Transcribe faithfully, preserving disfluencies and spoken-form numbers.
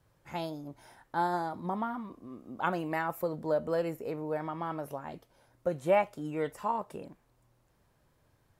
pain. Um, my mom, I mean, mouth full of blood. Blood is everywhere. My mom is like, but Jackie, you're talking.